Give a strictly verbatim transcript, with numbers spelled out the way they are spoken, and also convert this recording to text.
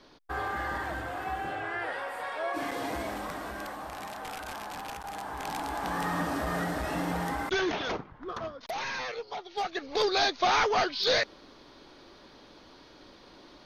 Motherfucking bootleg fireworks shit!